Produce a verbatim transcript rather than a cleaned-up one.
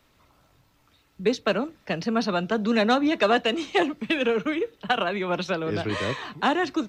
Ves per on que ens hem assabentat d'una nòvia que va tenir el Pedro Ruiz a Ràdio Barcelona. És veritat. Ara escoltem